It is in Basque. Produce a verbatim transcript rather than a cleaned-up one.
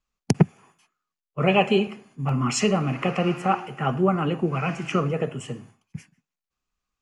Horregatik, Balmaseda merkataritza eta aduana leku garrantzitsua bilakatu zen.